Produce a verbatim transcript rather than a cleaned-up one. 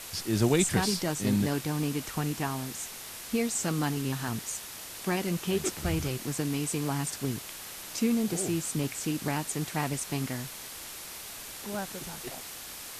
is a waitress. Scotty doesn't know donated twenty dollars. Here's some money, you humps. Fred and Kate's playdate was amazing last week. Tune in to oh. see Snakes eat rats and Travis finger. We'll have to talk about it.